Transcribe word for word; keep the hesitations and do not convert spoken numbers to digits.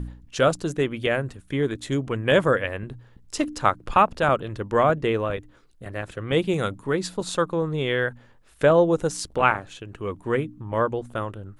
Just as they began to fear the tube would never end, Tick-Tock popped out into broad daylight, and after making a graceful circle in the air, fell with a splash into a great marble fountain.